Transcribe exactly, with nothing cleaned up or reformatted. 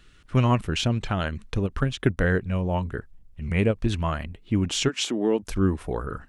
It went on for some time, till the prince could bear it no longer, and made up his mind he would search the world through for her.